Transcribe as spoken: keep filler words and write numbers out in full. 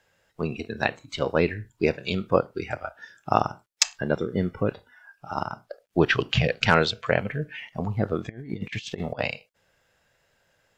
We can get into that detail later. We have an input. We have a uh, another input, uh, which will count as a parameter. And we have a very interesting way